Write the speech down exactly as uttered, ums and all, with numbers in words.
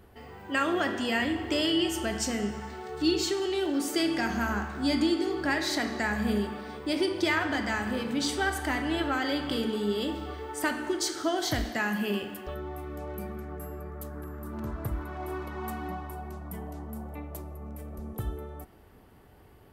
नौ अध्याय तेईस वचन। यीशु ने उससे कहा, यदि तू कर सकता है, यह क्या बता है, विश्वास करने वाले के लिए सब कुछ हो सकता है।